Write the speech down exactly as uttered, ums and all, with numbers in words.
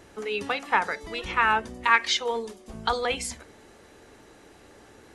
On the white fabric, we have actual a lace